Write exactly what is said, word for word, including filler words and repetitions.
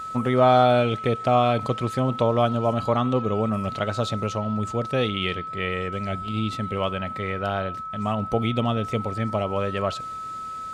Un rival que está en construcción, todos los años va mejorando, pero bueno, en nuestra casa siempre somos muy fuertes y el que venga aquí siempre va a tener que dar un poquito más del cien por cien para poder llevarse.